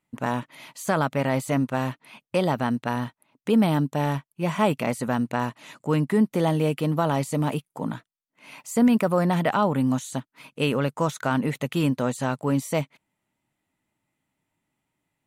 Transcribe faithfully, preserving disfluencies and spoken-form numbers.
salaperäisempää, elävämpää, pimeämpää ja häikäisevämpää kuin kynttilänliekin valaisema ikkuna. Se, minkä voi nähdä auringossa, ei ole koskaan yhtä kiintoisaa kuin se,